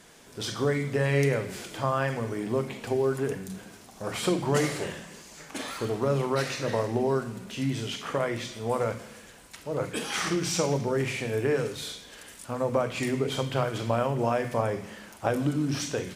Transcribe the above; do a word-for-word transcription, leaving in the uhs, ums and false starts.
It's a great day of time when we look toward and are so grateful for the resurrection of our Lord Jesus Christ. And what a, what a true celebration it is. I don't know about you, but sometimes in my own life I, I lose things.